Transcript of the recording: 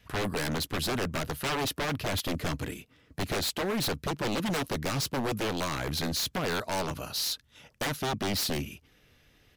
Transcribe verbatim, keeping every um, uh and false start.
program is presented by the Far East Broadcasting Company because stories of people living out the gospel with their lives inspire all of us. F E B C.